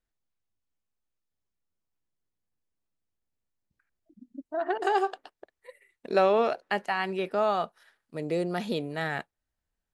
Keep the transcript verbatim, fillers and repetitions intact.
แล้วอาจารย์แกก็เหมือนเดินมาเห็นน่ะ